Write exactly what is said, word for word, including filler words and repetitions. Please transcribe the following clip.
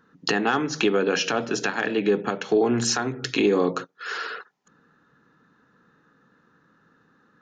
Der Namensgeber der Stadt ist der heilige Patron Sankt Georg.